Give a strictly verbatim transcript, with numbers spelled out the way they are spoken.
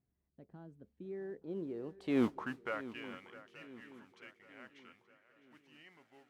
that cause the fear in you to creep back in and keep you from taking action, with the aim of